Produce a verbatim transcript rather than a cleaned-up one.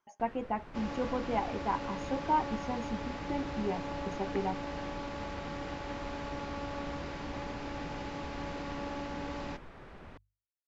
Astaketak, pintxo-potea eta azoka izan zituzten iaz, esaterako.